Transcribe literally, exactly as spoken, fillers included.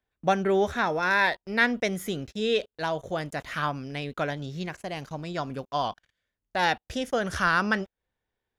บอลรู้ค่ะว่านั่นเป็นสิ่งที่เราควรจะทำในกรณีที่นักแสดงเขาไม่ยอมยกออก แต่พี่เฟิร์นคะมัน